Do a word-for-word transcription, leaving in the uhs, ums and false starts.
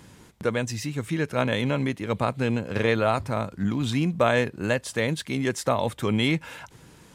Da werden sich sicher viele dran erinnern, mit ihrer Partnerin Relata Lusin bei Let's Dance, gehen jetzt da auf Tournee.